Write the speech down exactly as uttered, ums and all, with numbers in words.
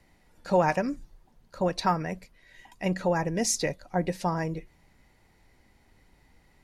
Coatom, coatomic, and coatomistic are defined